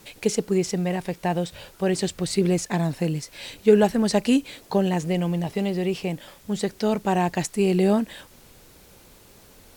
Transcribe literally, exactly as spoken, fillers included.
que se pudiesen ver afectados por esos posibles aranceles. Y hoy lo hacemos aquí con las denominaciones de origen, un sector para Castilla y León